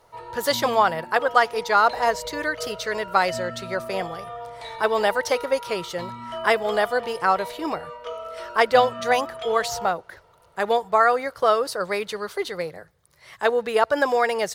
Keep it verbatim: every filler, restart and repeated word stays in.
Position wanted. I would like a job as tutor, teacher, and advisor to your family. I will never take a vacation. I will never be out of humor. I don't drink or smoke. I won't borrow your clothes or raid your refrigerator. I will be up in the morning as